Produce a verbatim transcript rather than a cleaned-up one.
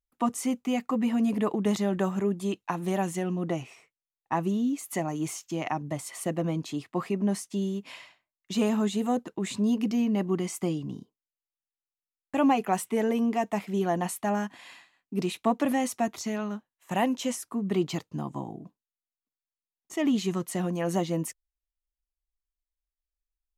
Pocit, jako by ho někdo udeřil do hrudi a vyrazil mu dech. A ví zcela jistě a bez sebemenších pochybností, že jeho život už nikdy nebude stejný. Pro Michaela Stirlinga ta chvíle nastala, když poprvé spatřil Francesku Bridgertonovou. Celý život se honil za ženský